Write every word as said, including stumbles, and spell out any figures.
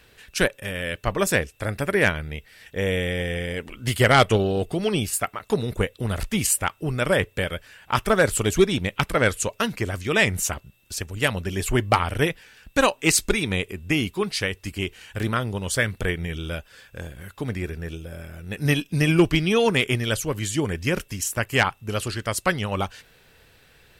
Cioè eh, Pablo Lasel, trentatré anni, eh, dichiarato comunista, ma comunque un artista, un rapper, attraverso le sue rime, attraverso anche la violenza, se vogliamo, delle sue barre, però esprime dei concetti che rimangono sempre nel, eh, come dire, nel, nel, nell'opinione e nella sua visione di artista che ha della società spagnola.